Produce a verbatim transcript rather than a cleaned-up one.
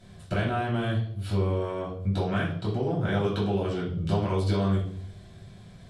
prenajme v dome to bolo, hej, ale to bolo, že dom rozdelený